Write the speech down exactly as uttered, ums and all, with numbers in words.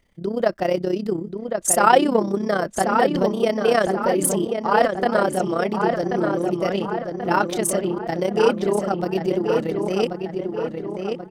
ದೂರ ಕರೆದೊಯ್ದು ದೂರ ಸಾಯುವ ಮುನ್ನ ತನ್ನ ಧ್ವನಿಯನ್ನೇ ಅನುಕರಿಸಿ ಆರ್ತನಾದ ಮಾಡಿದುದನ್ನು ನೋಡಿದರೆ ರಾಕ್ಷಸರು ತನಗೇ ದ್ರೋಹ ಬಗೆದಿರುವರೆಂದೇ